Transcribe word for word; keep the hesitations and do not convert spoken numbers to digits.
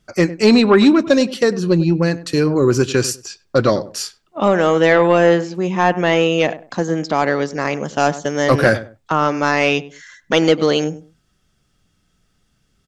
And Amy, were you with any kids when you went too, or was it just adults? Oh no, there was. We had my cousin's daughter was nine with us, and then okay. um, my my nibbling